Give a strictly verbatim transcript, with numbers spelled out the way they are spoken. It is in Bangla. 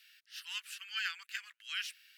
সব সময় আমাকে আমার বয়স